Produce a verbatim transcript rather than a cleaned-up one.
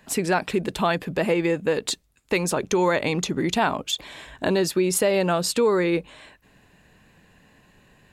It's exactly the type of behaviour that things like DORA aim to root out. And as we say in our story,